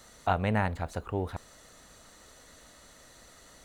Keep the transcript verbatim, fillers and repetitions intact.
เอ่อไม่นานครับสักครู่ครับ